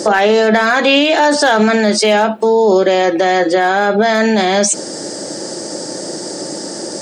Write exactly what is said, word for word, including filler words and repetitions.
पायडारी असमन से पूरे द जाबन